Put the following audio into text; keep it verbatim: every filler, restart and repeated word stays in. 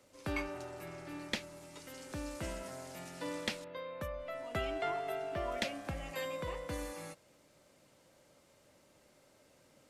onion को golden colour आने तक